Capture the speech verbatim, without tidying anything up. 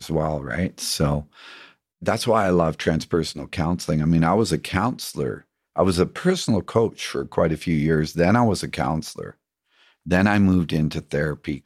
as well, right? So that's why I love transpersonal counseling. I mean, I was a counselor. I was a personal coach for quite a few years. Then I was a counselor. Then I moved into therapy.